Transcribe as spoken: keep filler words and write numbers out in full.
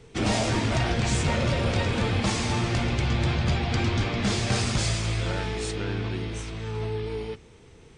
Dimension.